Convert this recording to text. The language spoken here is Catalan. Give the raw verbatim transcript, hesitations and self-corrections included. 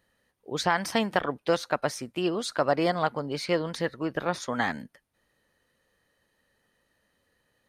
Usant-se interruptors capacitius que varien la condició d'un circuit ressonant.